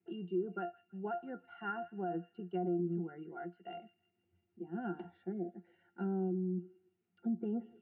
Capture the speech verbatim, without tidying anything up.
you do, but what your path was to getting to where you are today. Yeah, sure. Um, and thanks